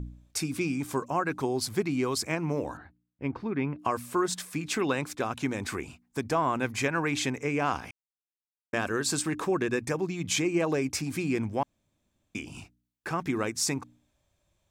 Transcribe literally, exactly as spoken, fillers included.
T V for articles, videos, and more, including our first feature-length documentary, The Dawn of Generation A I. Matters is recorded at W J L A T V in Washington. Copyright Sync.